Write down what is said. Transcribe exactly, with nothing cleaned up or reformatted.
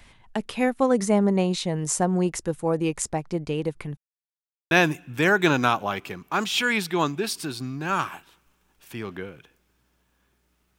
a careful examination some weeks before the expected date of conversion. Then they're going to not like him. I'm sure he's going, this does not feel good.